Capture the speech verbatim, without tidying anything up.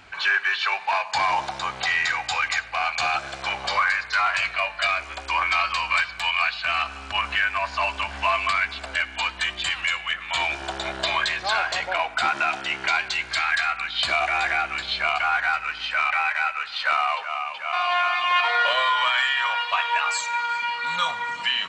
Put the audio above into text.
bicho papão, que eu vou lhe pagar. Concorrência recalcada, tornado vai esborrachar. Porque nosso alto-falante é potente, meu irmão. Concorrência recalcada, fica de cara no chão. Cara no chão, cara no chão, cara no chão. Ô aí, ô palhaço, não viu?